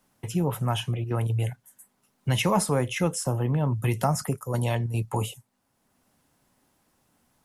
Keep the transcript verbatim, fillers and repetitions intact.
инициатива в нашем регионе мира начала свой отсчет со времен британской колониальной эпохи.